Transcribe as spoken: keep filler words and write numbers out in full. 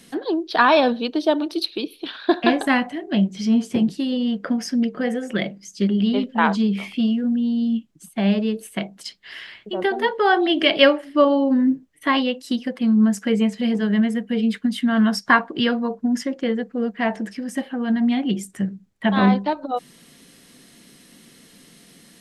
Exatamente. Ai, a vida já é muito difícil. Exatamente. A gente tem que consumir coisas leves, de livro, de Exato. filme, série, etcétera. Então tá Exatamente. bom, amiga. Eu vou sair aqui que eu tenho umas coisinhas para resolver, mas depois a gente continua o nosso papo e eu vou com certeza colocar tudo que você falou na minha lista, tá Ai, bom? tá bom.